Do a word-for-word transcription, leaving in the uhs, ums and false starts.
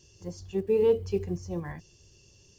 distributed to consumers.